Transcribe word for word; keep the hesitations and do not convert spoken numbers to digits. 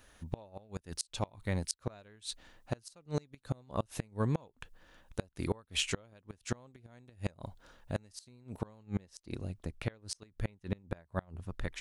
Ball, with its talk and its clatters, had suddenly become a thing remote, that the orchestra had withdrawn behind a hill, and the scene grown misty like the carelessly painted-in background of a picture.